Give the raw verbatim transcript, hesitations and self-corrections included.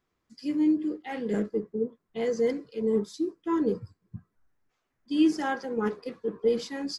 given to elder people as an energy tonic. These are the market preparations